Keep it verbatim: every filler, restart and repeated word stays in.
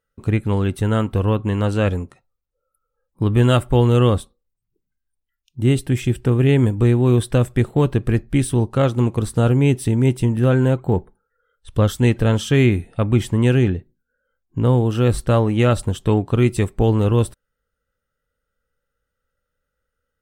— крикнул лейтенанту ротный Назаренко. «Глубина в полный рост». Действующий в то время боевой устав пехоты предписывал каждому красноармейцу иметь индивидуальный окоп. Сплошные траншеи обычно не рыли. Но уже стало ясно, что укрытие в полный рост